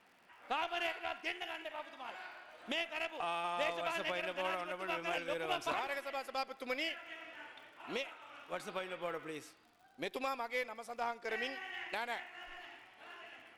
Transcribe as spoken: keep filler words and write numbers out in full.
කාමරයකට දෙන්න ගන්න එපා පුතුමාලා. මේ කරපු දේශපාලන point board honorable Vimal Weerawansa. ආරක සභා සභාපතිතුමනි මේ what's the point board please. මෙතුමා මගේ නම සඳහන් කරමින් නෑ නෑ